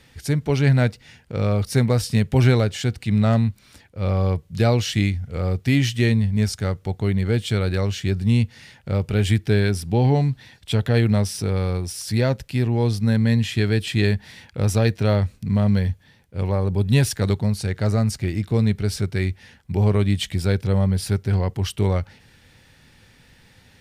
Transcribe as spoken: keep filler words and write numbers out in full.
Chcem požehnať, chcem vlastne poželať všetkým nám ďalší týždeň, dneska pokojný večer a ďalšie dni prežité s Bohom. Čakajú nás sviatky rôzne, menšie, väčšie. Zajtra máme, alebo dneska dokonca je kazanskej ikony pre svätej Bohorodičky. Zajtra máme svätého apoštola